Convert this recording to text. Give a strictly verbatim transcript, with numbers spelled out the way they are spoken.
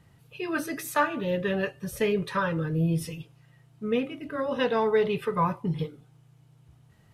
He was excited and at the same time uneasy. Maybe the girl had already forgotten him.